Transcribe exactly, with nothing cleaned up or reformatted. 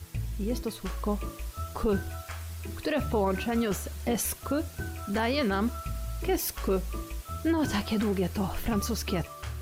Jest to słówko k, które w połączeniu z est daje nam qu'est-ce que. No takie długie to francuskie